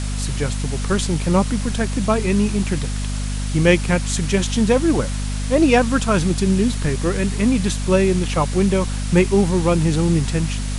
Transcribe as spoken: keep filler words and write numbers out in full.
A suggestible person cannot be protected by any interdict. He may catch suggestions everywhere. Any advertisement in the newspaper and any display in the shop window may overrun his own intentions.